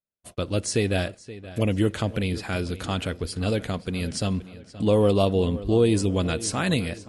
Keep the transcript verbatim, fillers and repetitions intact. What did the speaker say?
But let's say that one of your companies has a contract with another company and some lower level employee is the one that's signing it.